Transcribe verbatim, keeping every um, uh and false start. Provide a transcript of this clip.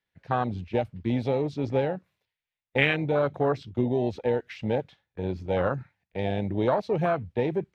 com's Jeff Bezos is there. And, uh, of course, Google's Eric Schmidt is there. And we also have David